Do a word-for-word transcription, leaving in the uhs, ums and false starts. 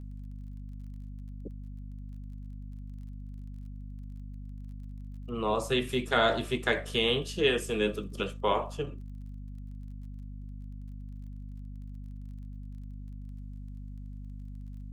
Nossa, e fica, e fica quente assim dentro do transporte?